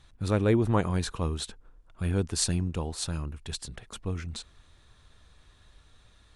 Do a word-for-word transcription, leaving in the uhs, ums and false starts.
As I lay with my eyes closed, I heard the same dull sound of distant explosions.